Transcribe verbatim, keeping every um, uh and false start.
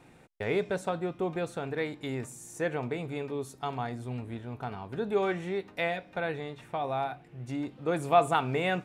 E aí pessoal do YouTube, eu sou o Andrei e sejam bem-vindos a mais um vídeo no canal. O vídeo de hoje é pra gente falar de dois vazamentos